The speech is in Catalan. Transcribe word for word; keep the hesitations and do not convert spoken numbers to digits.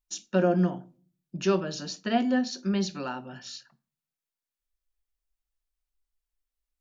però no, joves estrelles més blaves.